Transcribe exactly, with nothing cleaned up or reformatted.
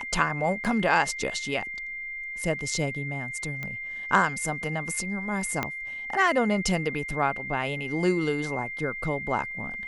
"That time won't come to us just yet," said the Shaggy Man sternly. "I'm something of a singer myself, and I don't intend to be throttled by any Lulus like your coal-black one.